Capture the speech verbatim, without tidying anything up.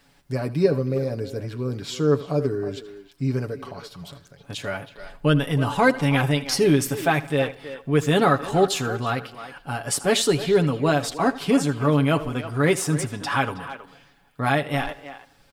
The idea of a man is that he's willing to serve others even if it costs him something. That's right. Well, and the, and the hard thing, I think, too, is the fact that within our culture, like, uh, especially here in the West, our kids are growing up with a great sense of entitlement, right? Yeah.